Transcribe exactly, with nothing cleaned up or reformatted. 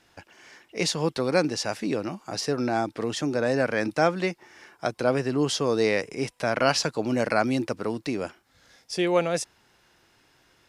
Eso es otro gran desafío, ¿no? Hacer una producción ganadera rentable a través del uso de esta raza como una herramienta productiva. Sí, bueno, es...